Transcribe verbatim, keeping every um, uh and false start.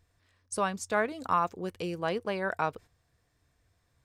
So I'm starting off with a light layer of